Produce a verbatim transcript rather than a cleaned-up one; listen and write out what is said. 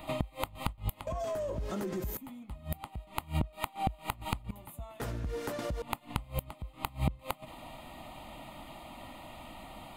I know you feel.